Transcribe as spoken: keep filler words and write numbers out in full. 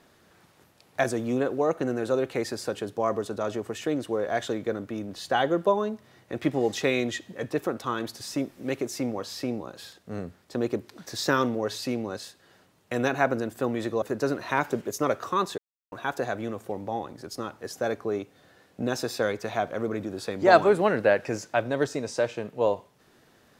as a unit work, and then there's other cases such as barbers adagio for strings where it's actually going to be staggered bowing, and people will change at different times to see, make it seem more seamless, mm. to make it to sound more seamless, and that happens in film music. It doesn't have to. It's not a concert. You don't have to have uniform bowings. It's not aesthetically necessary to have everybody do the same. Yeah, bowing. I've always wondered that because I've never seen a session. Well,